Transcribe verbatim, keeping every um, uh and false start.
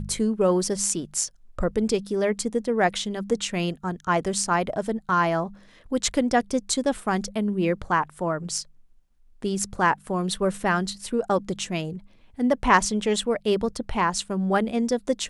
two rows of seats, perpendicular to the direction of the train on either side of an aisle, which conducted to the front and rear platforms. These platforms were found throughout the train, and the passengers were able to pass from one end of the train